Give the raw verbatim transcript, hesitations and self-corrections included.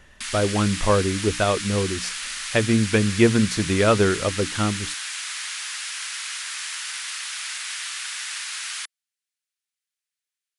by one party without notice, having been given to the other of the conversation.